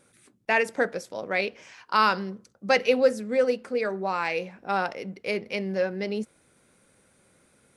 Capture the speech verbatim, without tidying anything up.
that is purposeful, right? Um, but it was really clear why uh, in, in the mini